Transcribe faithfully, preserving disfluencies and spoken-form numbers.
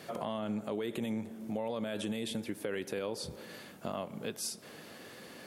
on awakening moral imagination through fairy tales. Um, it's